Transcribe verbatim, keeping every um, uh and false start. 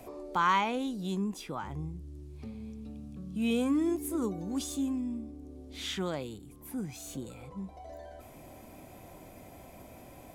白云泉。云自无心，水自闲。